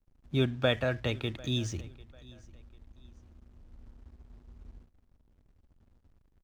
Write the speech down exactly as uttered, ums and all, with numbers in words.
You'd better take it easy.